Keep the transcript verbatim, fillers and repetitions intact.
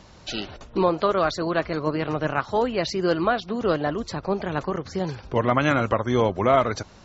Sí. Montoro asegura que el gobierno de Rajoy ha sido el más duro en la lucha contra la corrupción. Por la mañana el Partido Popular rechazó